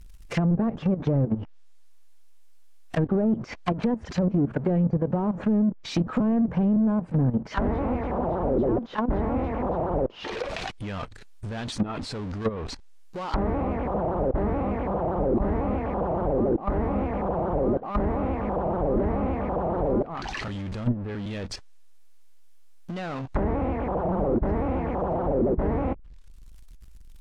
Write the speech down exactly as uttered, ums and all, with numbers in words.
Come back here, Joey. Oh great, I just told you for going to the bathroom, she cried in pain last night. Yuck, that's not so gross. Are you done there yet? No.